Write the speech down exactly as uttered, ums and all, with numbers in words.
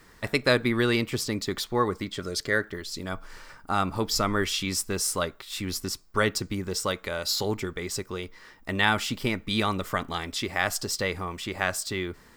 I think that would be really interesting to explore with each of those characters, you know. Um, Hope Summers, she's this like she was this bred to be this like a uh, soldier basically, and now she can't be on the front line. She has to stay home. She has to